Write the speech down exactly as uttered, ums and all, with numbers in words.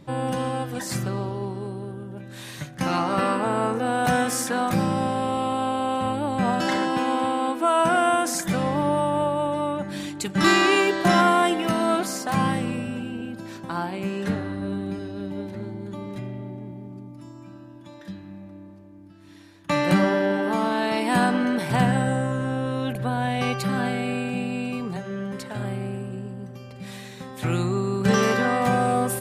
Stor kallas av a store to be by your side I yearn. Though I am held by time and tide through